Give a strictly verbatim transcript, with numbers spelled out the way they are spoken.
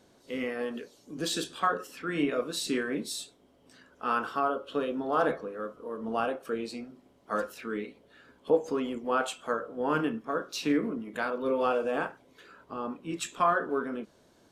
And this is part three of a series on how to play melodically, or, or melodic phrasing, part three. Hopefully you've watched part one and part two and you got a little out of that. Um, each part we're going to